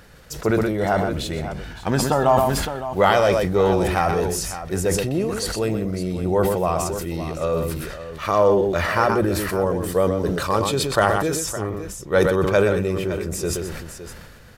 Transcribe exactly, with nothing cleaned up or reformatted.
Put it through your habit machine. I'm gonna start off where I like to go with habits, is that can you explain to me your philosophy of how a habit is formed from the conscious practice, right, the repetitive nature of consistency,